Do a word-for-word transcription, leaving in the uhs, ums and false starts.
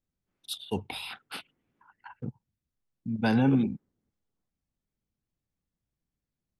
الصبح بنام.